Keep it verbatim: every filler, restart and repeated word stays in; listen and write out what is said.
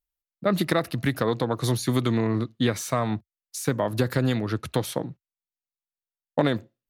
Dám ti krátky príklad o tom, ako som si uvedomil ja sám seba, vďaka nemu, že kto som. On je